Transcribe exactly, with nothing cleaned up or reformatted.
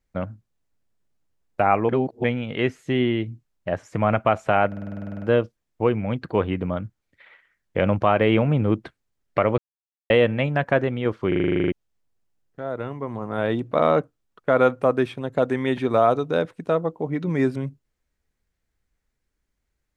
Não. Tá louco, hein? Esse, essa semana passada foi muito corrido, mano. Eu não parei um minuto. Para você, ter ideia, nem na academia eu fui. Caramba, mano. Aí pra o cara tá deixando a academia de lado, deve que tava corrido mesmo, hein?